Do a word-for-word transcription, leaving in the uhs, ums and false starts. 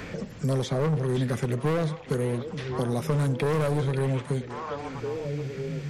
No lo sabemos porque tienen que hacerle pruebas, pero por la zona en que era y eso creemos que